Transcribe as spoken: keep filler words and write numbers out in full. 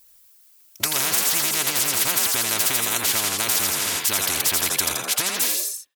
Du hast sie wieder diesen Fassbender-Film anschauen lassen, sagte ich zu Victor. Stimmt's?